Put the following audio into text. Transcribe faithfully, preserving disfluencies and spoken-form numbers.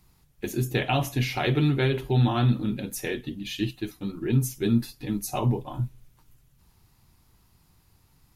Es ist der erste Scheibenwelt-Roman und erzählt die Geschichte von Rincewind dem Zauberer.